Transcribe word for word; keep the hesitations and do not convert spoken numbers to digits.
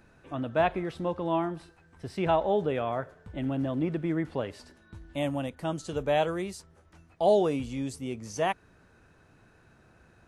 on the back of your smoke alarms to see how old they are and when they'll need to be replaced. And when it comes to the batteries, always use the exact